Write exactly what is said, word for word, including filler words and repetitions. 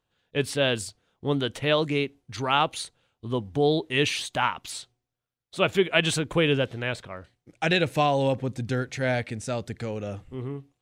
It says, when the tailgate drops, the bull-ish stops. So I figured I just equated that to NASCAR. I did a follow-up with the dirt track in South Dakota. Mm-hmm.